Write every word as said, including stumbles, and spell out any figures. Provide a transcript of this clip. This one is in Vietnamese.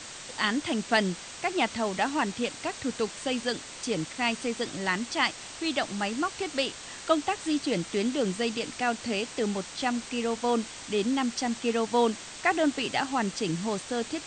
Dự án thành phần, các nhà thầu đã hoàn thiện các thủ tục xây dựng, triển khai xây dựng lán trại, huy động máy móc thiết bị, công tác di chuyển tuyến đường dây điện cao thế từ một trăm ki lô vôn đến năm trăm ki lô vôn. Các đơn vị đã hoàn chỉnh hồ sơ thiết